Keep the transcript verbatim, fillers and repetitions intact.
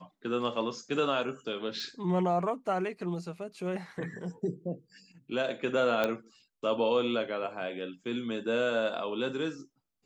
كده انا خلاص، كده انا عرفت يا باشا. ما انا قربت عليك المسافات شوية. لا كده انا عرفت. طب اقول لك على حاجة، الفيلم ده اولاد رزق.